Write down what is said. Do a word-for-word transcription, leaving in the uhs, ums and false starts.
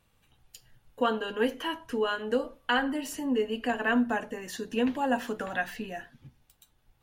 Cuando no está actuando, Andersen dedica gran parte de su tiempo a la fotografía.